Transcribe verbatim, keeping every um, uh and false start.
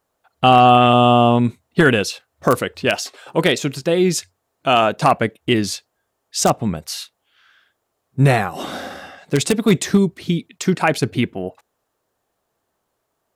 Um, here it is. Perfect. Yes. Okay. So today's uh, topic is supplements. Now, there's typically two pe- two types of people